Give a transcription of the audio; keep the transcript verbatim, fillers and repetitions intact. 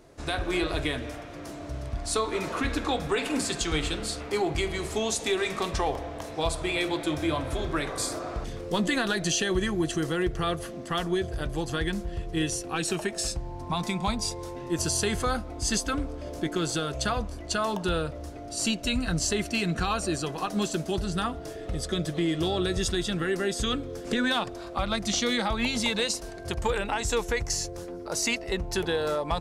that wheel again. So in critical braking situations, it will give you full steering control whilst being able to be on full brakes. One thing I'd like to share with you, which we're very proud, proud with at Volkswagen, is ISOFIX mounting points. It's a safer system because uh, child, child uh, seating and safety in cars is of utmost importance now. It's going to be law legislation very, very soon. Here we are. I'd like to show you how easy it is to put an ISOFIX uh, seat into the mounting